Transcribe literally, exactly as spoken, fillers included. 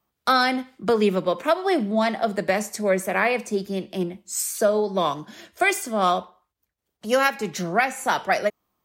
Unbelievable. Probably one of the best tours that I have taken in so long. First of all, you have to dress up, right? Like